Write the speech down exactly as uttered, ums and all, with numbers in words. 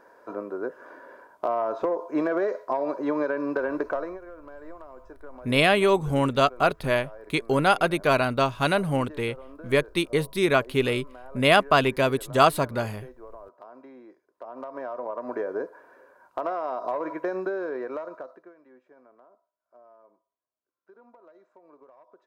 இருந்தது. ਸੋ ਇਨ ਅ ਵੇ ਇਉਂ ரெண்டு ரெண்டு ਕਲਾਈਂਗਰ ਮੈਲਿਓ ਨਾ ਵச்சிருக்கிற ਨਿਆਂਯੋਗ ਹੋਣ ਦਾ ਅਰਥ ਹੈ ਕਿ ਉਨ੍ਹਾਂ ਅਧਿਕਾਰਾਂ ਦਾ ਹਨਨ ਹੋਣ ਤੇ ਵਿਅਕਤੀ ਇਸ ਦੀ ਰਾਖੀ ਲਈ ਨਿਆਂਪਾਲਿਕਾ ਵਿੱਚ ਜਾ ਸਕਦਾ ਹੈ। தாண்டாம யாரும் வர முடியாது. ஆனா அவர்கிட்ட இருந்து எல்லாரும் கத்துக்க வேண்டிய விஷயம் என்னன்னா திரும்ப லைஃப் உங்களுக்கு ஒரு ஆப்பர்ச்சுனிட்டி